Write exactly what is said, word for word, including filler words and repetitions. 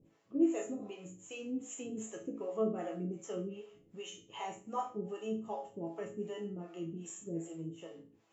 Greece has not been seen since the takeover by the military, which has not overtly called for President Mugabe's resignation.